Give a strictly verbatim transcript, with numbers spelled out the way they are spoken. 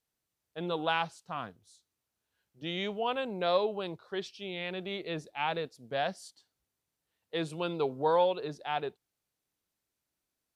in the last times. Do you want to know when Christianity is at its best? Is when the world is at its